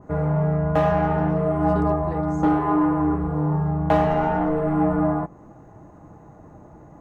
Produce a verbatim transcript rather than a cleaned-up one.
Filiplex.